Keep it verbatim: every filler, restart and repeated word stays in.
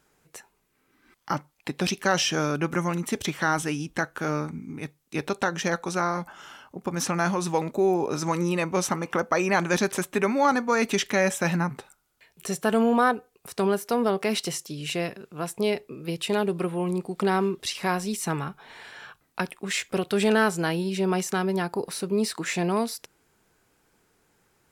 A ty to říkáš, dobrovolníci přicházejí, tak je, je to tak, že jako za u pomyslného zvonku zvoní nebo sami klepají na dveře cesty domů, anebo je těžké je sehnat? Cesta domů má v tomhle tom velké štěstí, že vlastně většina dobrovolníků k nám přichází sama, ať už proto, že nás znají, že mají s námi nějakou osobní zkušenost.